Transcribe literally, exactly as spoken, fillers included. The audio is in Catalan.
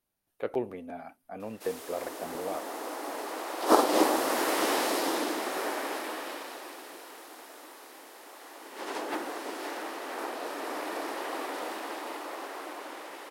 Que culmina en un temple rectangular.